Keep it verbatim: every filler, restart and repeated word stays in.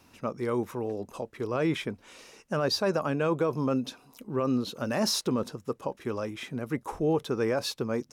It's not the overall population. And I say that I know government runs an estimate of the population. Every quarter they estimate